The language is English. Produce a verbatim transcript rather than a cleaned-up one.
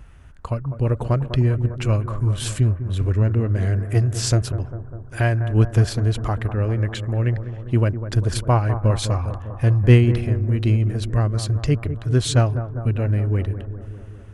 Carton bought a quantity of a drug whose fumes would render a man insensible, and with this in his pocket early next morning, he went to the spy Barsad and bade him redeem his promise and take him to the cell where Darnay waited.